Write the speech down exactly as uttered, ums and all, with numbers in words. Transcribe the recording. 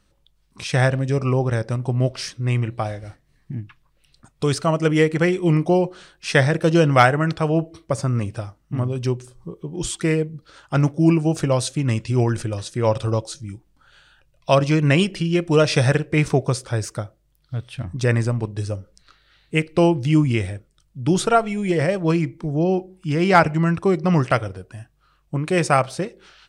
शहर में जो लोग रहते हैं उनको मोक्ष नहीं मिल पाएगा। तो इसका मतलब ये है कि भाई उनको शहर का जो एनवायरनमेंट था वो पसंद नहीं था, मतलब जो उसके अनुकूल वो फिलॉसफी नहीं थी, ओल्ड फिलॉसफी, ऑर्थोडॉक्स व्यू। और जो नई थी ये पूरा शहर पे ही फोकस था इसका। अच्छा, जैनिज्म, बुद्धिज्म, एक तो व्यू ये है। दूसरा व्यू ये है, वही वो यही आर्ग्यूमेंट को एकदम उल्टा कर देते हैं। उनके हिसाब से